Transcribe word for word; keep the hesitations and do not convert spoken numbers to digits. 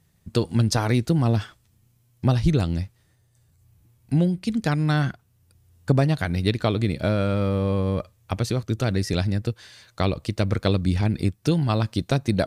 untuk mencari itu malah malah hilang ya. Mungkin karena kebanyakan ya. Jadi kalau gini, eh, apa sih waktu itu ada istilahnya tuh, kalau kita berkelebihan itu malah kita tidak